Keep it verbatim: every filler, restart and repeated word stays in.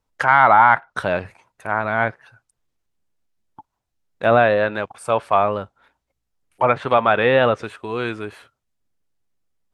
Caraca, caraca. Ela é, né? O pessoal fala. Guarda-chuva amarela, essas coisas.